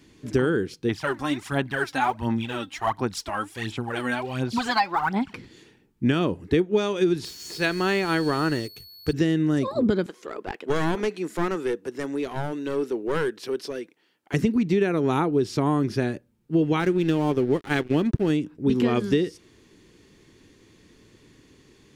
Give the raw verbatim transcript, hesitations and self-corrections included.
Durst. They started playing Fred Durst album, you know, Chocolate Starfish or whatever that was. Was it ironic? No. They well, it was semi-ironic, but then like... a little bit of a throwback. We're all making fun of it, but then we all know the words. So it's like, I think we do that a lot with songs that, well, why do we know all the words? At one point, we because loved it.